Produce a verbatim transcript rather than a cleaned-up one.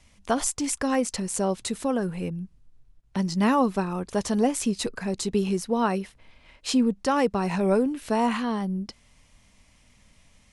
thus disguised herself to follow him, and now avowed that unless he took her to be his wife, she would die by her own fair hand.